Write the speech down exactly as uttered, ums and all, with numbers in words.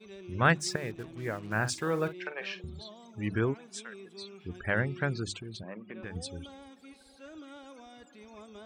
You might say that we are master electronicians, rebuilding circuits, repairing transistors and condensers.